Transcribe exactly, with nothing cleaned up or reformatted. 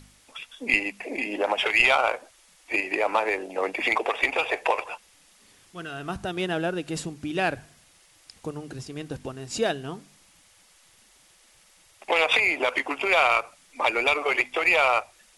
y, y la mayoría, diría más del noventa y cinco por ciento, se exporta. Bueno, además también hablar de que es un pilar con un crecimiento exponencial, ¿no? Bueno, sí, la apicultura a lo largo de la historia